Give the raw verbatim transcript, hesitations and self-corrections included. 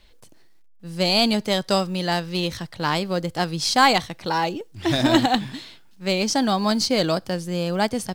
ואין יותר טוב מלהביא חקלאי, ועוד את אבישי החקלאי. ויש לנו המון שאלות, אז אולי תספר